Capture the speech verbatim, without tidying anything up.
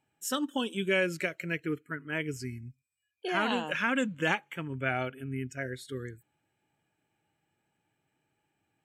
At some point, you guys got connected with Print Magazine. Yeah. How did how did that come about in the entire story?